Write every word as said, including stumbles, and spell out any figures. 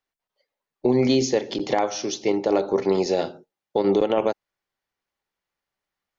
Un llis arquitrau sustenta la cornisa, on dóna el vessant.